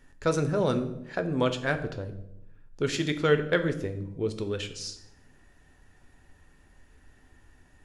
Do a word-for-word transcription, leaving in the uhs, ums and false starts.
Cousin Helen hadn't much appetite, though she declared everything was delicious.